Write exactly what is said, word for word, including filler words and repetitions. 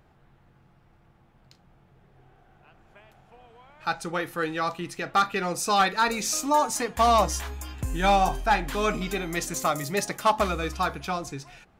Had to wait for Iñaki to get back in on side, and he slots it past. Yeah, thank God he didn't miss this time. He's missed a couple of those type of chances.